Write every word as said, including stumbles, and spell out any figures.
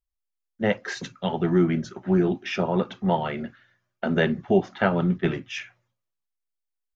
Next are the ruins of Wheal Charlotte Mine and then Porthtowan village.